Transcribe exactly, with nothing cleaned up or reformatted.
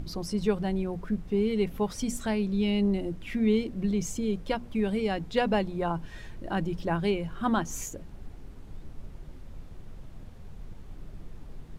En Cisjordanie occupée, les forces israéliennes tuées, blessées et capturées à Jabalia, a déclaré Hamas.